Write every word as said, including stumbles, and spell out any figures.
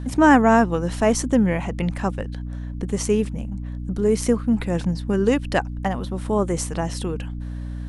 Since my arrival, the face of the mirror had been covered, but this evening the blue silken curtains were looped up, and it was before this that I stood.